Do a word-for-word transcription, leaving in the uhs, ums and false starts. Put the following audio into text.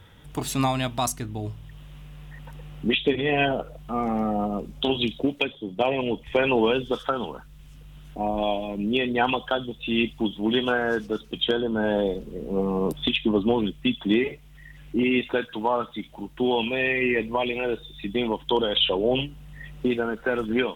професионалния баскетбол? Вижте, ние а, този клуб е създаден от фенове за фенове. А, ние няма как да си позволиме да спечелиме а, всички възможни титли и след това да си крутуваме и едва ли не да се седим във втория ешалон и да не се развиваме.